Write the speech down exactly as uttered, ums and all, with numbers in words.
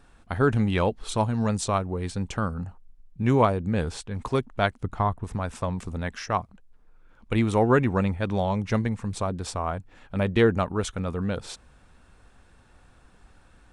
I heard him yelp, saw him run sideways and turn, knew I had missed, and clicked back the cock with my thumb for the next shot. But he was already running headlong, jumping from side to side, and I dared not risk another miss.